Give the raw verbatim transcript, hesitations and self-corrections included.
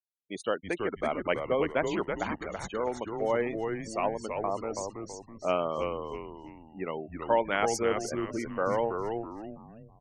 You start you thinking start about it, like, about those, it. that's, that's your backups. Gerald McCoy, McCoy Solomon, Solomon Thomas, Thomas um, uh, you know, Carl Nassib, and Lee Farrell.